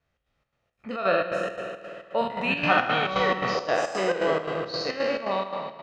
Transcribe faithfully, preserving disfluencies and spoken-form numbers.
Det var väldigt mysigt. Och det... Vi hade ju ljus där. Så... Det var...